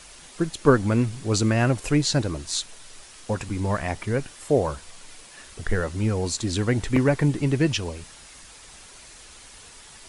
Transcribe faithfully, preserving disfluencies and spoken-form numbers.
Fritz Bergmann was a man of three sentiments, or to be more accurate, four, the pair of mules deserving to be reckoned individually.